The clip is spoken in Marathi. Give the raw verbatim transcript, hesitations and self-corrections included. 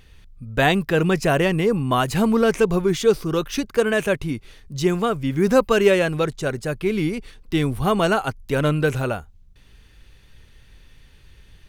बँक कर्मचाऱ्याने माझ्या मुलाचं भविष्य सुरक्षित करण्यासाठी जेव्हा विविध पर्यायांवर चर्चा केली तेव्हा मला अत्यानंद झाला.